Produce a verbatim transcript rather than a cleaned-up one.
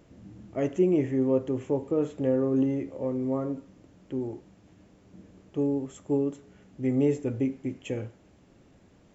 I think if we were to focus narrowly on one to two schools we miss the big picture